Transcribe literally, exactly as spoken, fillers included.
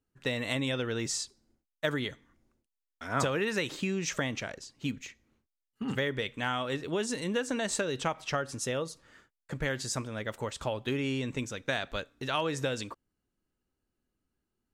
than any other release every year. Wow. So it is a huge franchise. Huge. Hmm. It's very big. Now, it wasn't. It doesn't necessarily top the charts in sales compared to something like, of course, Call of Duty and things like that, but it always does. Inc-